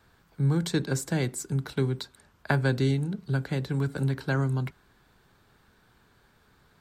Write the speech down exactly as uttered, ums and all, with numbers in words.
Mooted estates include Aberdeen, located within the Claremont